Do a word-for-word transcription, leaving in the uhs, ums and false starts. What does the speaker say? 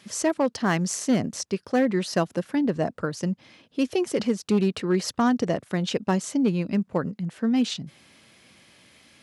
several times since declared yourself the friend of that person, he thinks it his duty to respond to that friendship by sending you important information.